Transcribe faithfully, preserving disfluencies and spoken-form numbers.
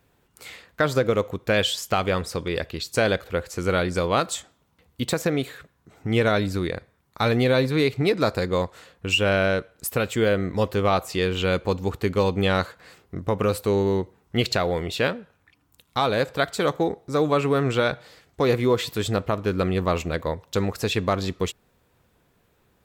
Każdego roku też stawiam sobie jakieś cele, które chcę zrealizować i czasem ich nie realizuję. Ale nie realizuję ich nie dlatego, że straciłem motywację, że po dwóch tygodniach po prostu nie chciało mi się, ale w trakcie roku zauważyłem, że pojawiło się coś naprawdę dla mnie ważnego, czemu chcę się bardziej poświęcić.